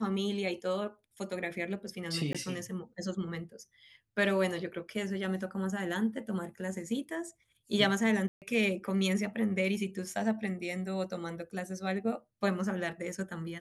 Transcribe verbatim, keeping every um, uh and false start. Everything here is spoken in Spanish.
familia y todo, fotografiarlo, pues finalmente Sí, son sí. ese mo- esos momentos. Pero bueno, yo creo que eso ya me toca más adelante, tomar clasecitas y ya más adelante que comience a aprender y si tú estás aprendiendo o tomando clases o algo, podemos hablar de eso también.